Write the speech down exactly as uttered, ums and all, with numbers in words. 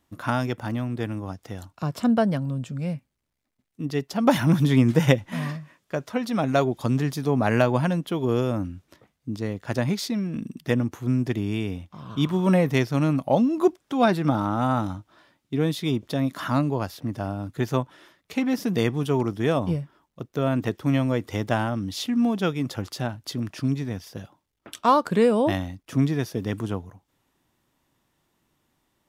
강하게 반영되는 것 같아요. 아, 찬반 양론 중에? 이제 찬반 양론 중인데 어. 그러니까 털지 말라고 건들지도 말라고 하는 쪽은 이제 가장 핵심되는 부분들이 아. 이 부분에 대해서는 언급도 하지 마. 이런 식의 입장이 강한 것 같습니다. 그래서 케이비에스 내부적으로도요. 예. 어떠한 대통령과의 대담, 실무적인 절차 지금 중지됐어요. 아, 그래요? 네, 중지됐어요. 내부적으로.